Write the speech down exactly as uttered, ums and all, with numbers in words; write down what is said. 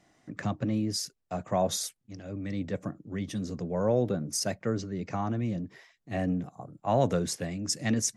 companies across, you know, many different regions of the world and sectors of the economy and and all of those things. And it's